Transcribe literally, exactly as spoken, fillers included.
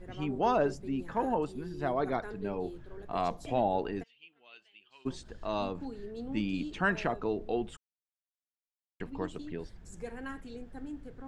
he was the co-host, and this is how I got to know uh, Paul, is he was the host of the Turnchuckle Old School, which of course appeals